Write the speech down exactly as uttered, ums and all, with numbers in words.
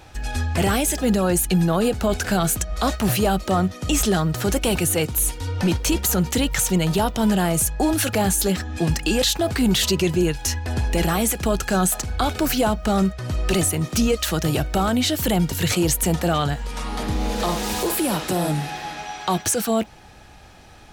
Reiset mit uns im neuen Podcast «Ab auf Japan» ins Land der Gegensätze. Mit Tipps und Tricks, wie eine Japanreise unvergesslich und erst noch günstiger wird. Der Reisepodcast «Ab auf Japan», präsentiert von der japanischen Fremdenverkehrszentrale. Ab auf Japan. Ab sofort